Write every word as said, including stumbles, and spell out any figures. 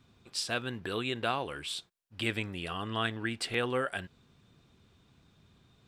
seven billion dollars, giving the online retailer an